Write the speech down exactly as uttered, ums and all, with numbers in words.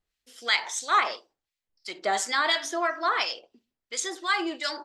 reflects light. So it does not absorb light. This is why you don't